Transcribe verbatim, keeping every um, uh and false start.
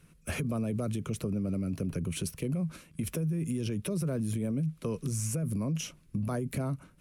chyba najbardziej kosztownym elementem tego wszystkiego i wtedy, jeżeli to zrealizujemy, to z zewnątrz bajka